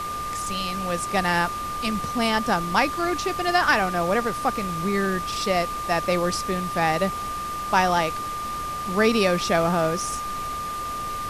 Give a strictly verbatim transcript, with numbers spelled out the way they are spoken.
vaccine was gonna implant a microchip into that. I don't know, whatever fucking weird shit that they were spoon-fed by like radio show hosts.